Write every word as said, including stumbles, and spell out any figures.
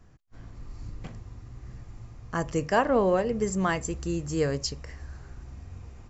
а ты король без матики и девочек